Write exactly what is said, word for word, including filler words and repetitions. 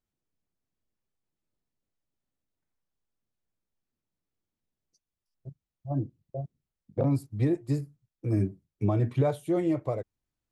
Yani ben ben bir diz- e, manipülasyon yaparak